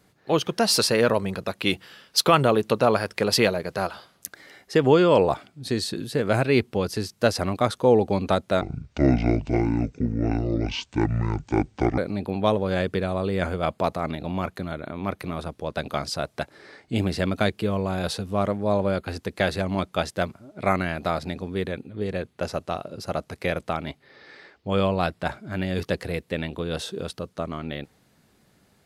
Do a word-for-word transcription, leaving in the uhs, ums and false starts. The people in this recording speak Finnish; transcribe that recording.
Olisiko tässä se ero, minkä takia skandaalit on tällä hetkellä siellä eikä täällä? Se voi olla. Siis se vähän riippuu, että siis tässähän on kaksi koulukuntaa, että toisaalta joku voi olla sitä mieltä, että niin kuin valvoja ei pidä olla liian hyvää pataa niin kuin markkinaosapuolten kanssa, että ihmisiä me kaikki ollaan, ja jos se valvoja, joka sitten käy siellä moikkaa sitä raneen taas niin kuin viisisataa kertaa, niin voi olla, että hän ei ole yhtä kriittinen kuin jos, jos totta noin niin